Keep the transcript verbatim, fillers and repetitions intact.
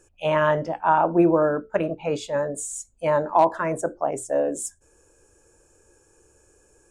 And uh, we were putting patients in all kinds of places.